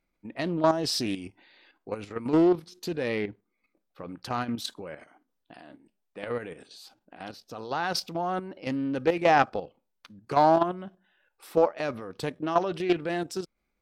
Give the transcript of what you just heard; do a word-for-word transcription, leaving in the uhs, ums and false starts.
in N Y C was removed today from Times Square. And there it is. That's the last one in the Big Apple. Gone forever. Technology advances